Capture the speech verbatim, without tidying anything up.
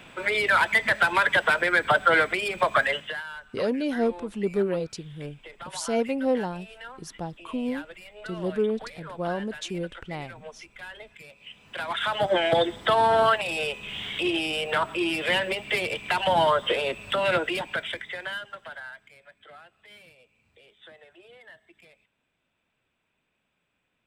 A Catamarca también me pasó lo mismo con el jazz. The only hope of liberating her, of saving her life, is by cool, deliberate and well-matured plans. Trabajamos un montón y, y, no, y realmente estamos eh, todos los días perfeccionando para que nuestro arte eh, suene bien, así que